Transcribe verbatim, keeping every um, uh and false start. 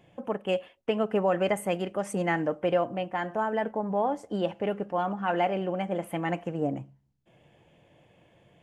porque tengo que volver a seguir cocinando, pero me encantó hablar con vos y espero que podamos hablar el lunes de la semana que viene.